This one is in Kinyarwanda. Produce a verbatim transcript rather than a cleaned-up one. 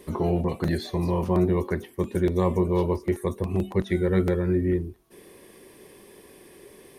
abagabo bakagisoma abandi bakakifotoreza, abagabo bakifata nk'uko kigaragara n'ibindi.